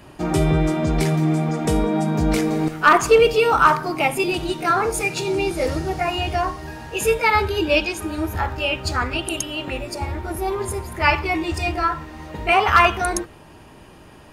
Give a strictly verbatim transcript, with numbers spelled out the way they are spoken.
आज की वीडियो आपको कैसी लगी कमेंट सेक्शन में ज़रूर बताइएगा। इसी तरह की लेटेस्ट न्यूज़ अपडेट जानने के लिए मेरे चैनल को ज़रूर सब्सक्राइब कर लीजिएगा। Bell icon